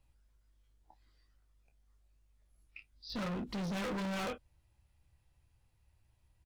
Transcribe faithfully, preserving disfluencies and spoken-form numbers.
So does that rule out